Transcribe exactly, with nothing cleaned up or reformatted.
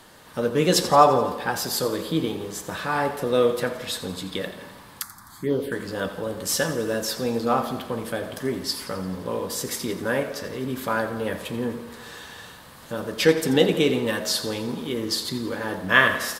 Now the biggest problem with passive solar heating is the high to low temperature swings you get. Here, for example, in December, that swing is often twenty-five degrees, from a low of sixty at night to eighty-five in the afternoon. Now the trick to mitigating that swing is to add mast